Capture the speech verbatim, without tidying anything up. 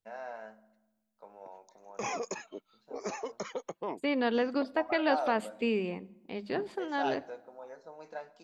nada, como, como los, los zapatos. Sí, no les gusta que Como los raro igual. fastidien. Ellos no les... Exacto, como ellos son muy tranquilos.